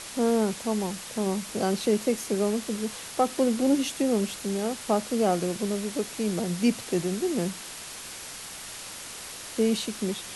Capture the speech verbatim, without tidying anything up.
Ha, tamam tamam. Yani şey tek sezonluk bir dizi. Bak bunu, bunu hiç duymamıştım ya. Farklı geldi. Buna bir bakayım ben. Dip dedin değil mi? Değişikmiş.